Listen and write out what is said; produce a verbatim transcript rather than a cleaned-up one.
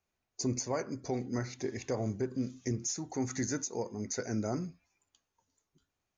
Zum zweiten Punkt möchte ich darum bitten, in Zukunft die Sitzordnung zu ändern.